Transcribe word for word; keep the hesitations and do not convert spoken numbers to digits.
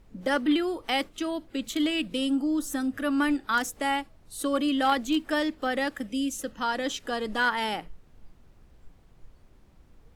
W H O पिछले dengue संक्रमण आस्तै सोरीलाजिकल परख दी सफारश करदा ऐ।